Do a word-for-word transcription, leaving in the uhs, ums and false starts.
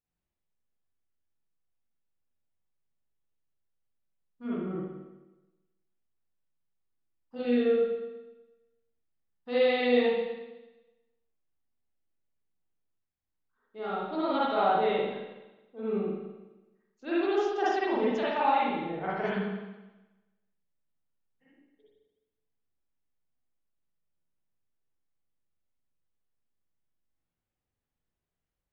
うんうん。へえ、へえ。いや、この中で、うん。ズームの写真もめっちゃ可愛いよね。なんか